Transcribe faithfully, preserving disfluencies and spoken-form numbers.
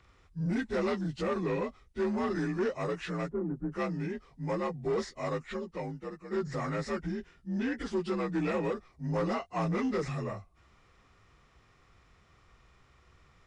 मी त्याला विचारलं तेव्हा रेल्वे आरक्षणाच्या लिपिकांनी मला बस आरक्षण काउंटरकडे जाण्यासाठी नीट सूचना दिल्यावर मला आनंद झाला.